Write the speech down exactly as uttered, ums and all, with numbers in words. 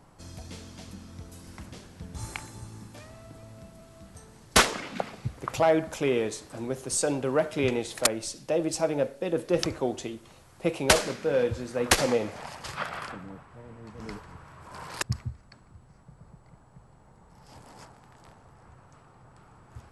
The cloud clears, and with the sun directly in his face, David's having a bit of difficulty picking up the birds as they come in.